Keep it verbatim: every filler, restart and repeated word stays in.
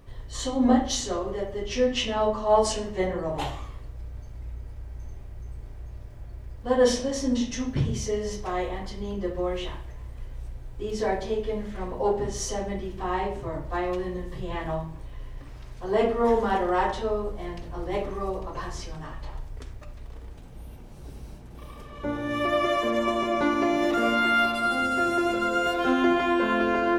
So much so that the church now calls her venerable. Let us listen to two pieces by Antonin Dvorak. These are taken from Opus seventy-five for violin and piano, Allegro moderato and Allegro appassionato.